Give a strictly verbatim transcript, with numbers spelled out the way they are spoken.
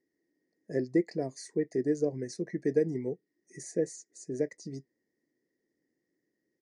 Elle déclare souhaiter désormais s'occuper d'animaux et cesse ses activités.